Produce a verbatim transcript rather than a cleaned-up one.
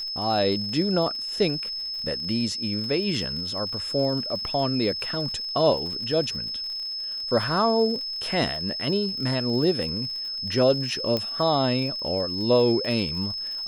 I do not think that these evasions are performed upon the account of judgment. For how can any man living judge of high or low aim